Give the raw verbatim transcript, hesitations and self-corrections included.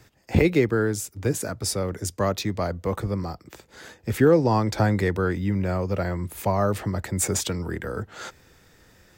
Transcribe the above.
Hey Gabers, this episode is brought to you by Book of the Month. If you're a longtime Gaber, you know that I am far from a consistent reader.